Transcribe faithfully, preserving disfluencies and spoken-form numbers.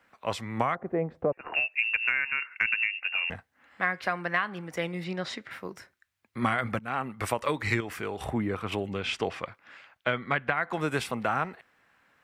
als marketingstrategie. Maar ik zou een banaan niet meteen nu zien als superfood. Maar een banaan bevat ook heel veel goede, gezonde stoffen. Um, maar daar komt het dus vandaan.